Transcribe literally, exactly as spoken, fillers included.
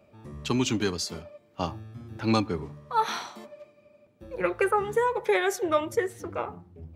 전부 준비해봤어요. 다. 닭만 빼고. 아, 이렇게 섬세하고 배려심 넘칠 수가.